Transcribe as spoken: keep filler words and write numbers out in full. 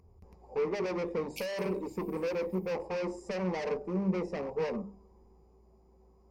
Juega de defensor y su primer equipo fue San Martín de San Juan.